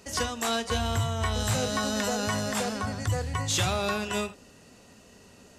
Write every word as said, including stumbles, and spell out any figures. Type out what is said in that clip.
समाजा शान